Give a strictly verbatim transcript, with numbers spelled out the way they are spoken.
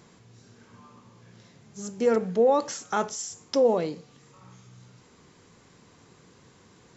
sberbox отстой